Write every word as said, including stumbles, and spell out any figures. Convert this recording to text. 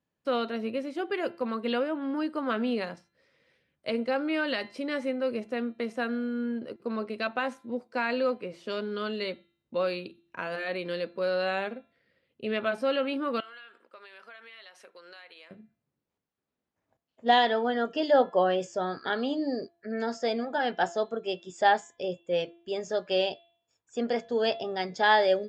otras y qué sé yo, pero como que lo veo muy como amigas. En cambio, la China siento que está empezando, como que capaz busca algo que yo no le voy a dar y no le puedo dar. Y me pasó lo mismo con una, con mi mejor amiga de la secundaria. Claro, bueno, qué loco eso. A mí, n- no sé, nunca me pasó porque quizás este, pienso que siempre estuve enganchada de un